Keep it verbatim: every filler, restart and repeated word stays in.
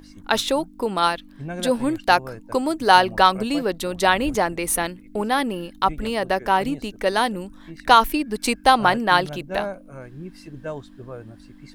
ਅਸ਼ੋਕ ਕੁਮਾਰ, ਜੋ ਹੁਣ ਤੱਕ ਕੁਮੁਦਲਾਲ ਗਾਂਗੁਲੀ ਵਜੋਂ ਜਾਣੇ ਜਾਂਦੇ ਸਨ, ਉਨ੍ਹਾਂ ਨੇ ਆਪਣੀ ਅਦਾਕਾਰੀ ਦੀ ਕਲਾ ਨੂੰ ਕਾਫ਼ੀ ਦੁਚਿੱਤਾ ਮਨ ਨਾਲ ਕੀਤਾ।